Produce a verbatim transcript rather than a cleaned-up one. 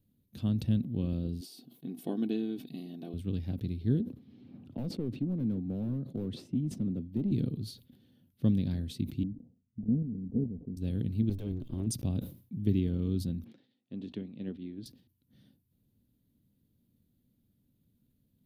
content was informative, and I was really happy to hear it. Also, if you want to know more or see some of the videos from the I R C P, Davis was there, and he was doing on-spot videos and, and just doing interviews.